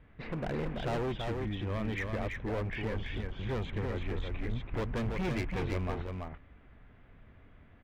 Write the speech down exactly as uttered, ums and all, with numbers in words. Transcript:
Cały cywilizowany świat łącznie z Związkiem Radzieckim potępili te zamachy.